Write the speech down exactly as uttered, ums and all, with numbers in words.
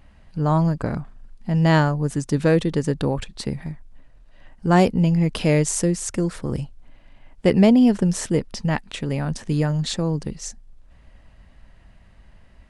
long ago, and now was as devoted as a daughter to her, lightening her cares so skilfully that many of them slipped naturally onto the young shoulders.